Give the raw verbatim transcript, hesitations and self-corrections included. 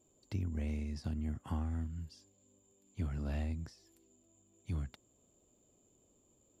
misty rays on your arms, your legs, your